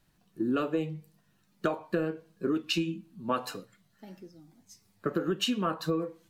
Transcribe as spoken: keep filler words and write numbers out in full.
loving Doctor Ruchi Mathur. Thank you so much. Doctor Ruchi Mathur